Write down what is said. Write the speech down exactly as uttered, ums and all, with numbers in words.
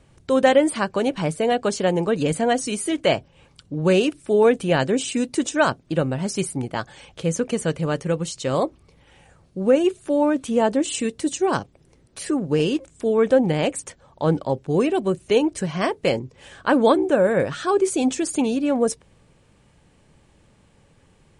또 다른 사건이 발생할 것이라는 걸 예상할 수 있을 때 wait for the other shoe to drop 이런 말 할 수 있습니다. 계속해서 대화 들어보시죠. Wait for the other shoe to drop. To wait for the next unavoidable thing to happen. I wonder how this interesting idiom was